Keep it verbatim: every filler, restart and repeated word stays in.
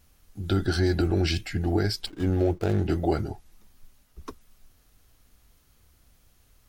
degrés de longitude ouest, une montagne de guano.